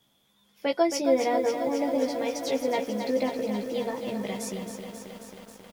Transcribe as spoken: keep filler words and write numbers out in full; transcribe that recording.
Fue considerado uno de los maestros de la pintura primitiva en Brasil.